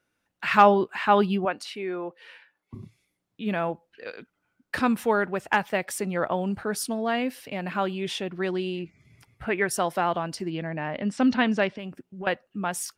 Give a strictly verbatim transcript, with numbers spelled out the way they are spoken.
how how you want to, you know, come forward with ethics in your own personal life and how you should really put yourself out onto the internet. And sometimes I think what Musk